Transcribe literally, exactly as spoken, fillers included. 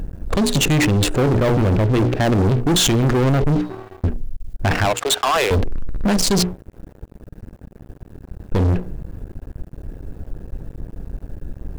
Constitutions for the government of the Academy were soon drawn up. A house was hired. Messrs.